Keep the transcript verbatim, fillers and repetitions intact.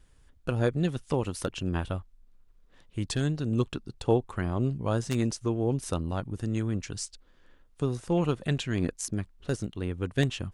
But I have never thought of such a matter." He turned and looked at the tall crown rising into the warm sunlight with a new interest, for the thought of entering it smacked pleasantly of adventure.